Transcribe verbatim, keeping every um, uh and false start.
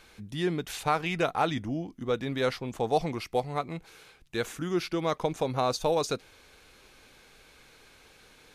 Deal mit Faride Alidou, über den wir ja schon vor Wochen gesprochen hatten. Der Flügelstürmer kommt vom H S V aus der